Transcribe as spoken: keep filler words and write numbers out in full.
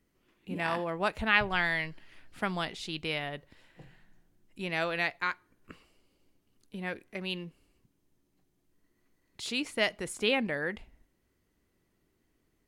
you yeah. know, or what can I learn from what she did, you know, and I, I, you know, I mean, she set the standard